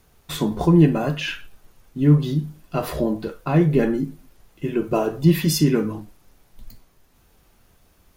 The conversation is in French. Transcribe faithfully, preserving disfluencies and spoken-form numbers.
Pour son premier match, Yugi affronte Aigami et le bat difficilement.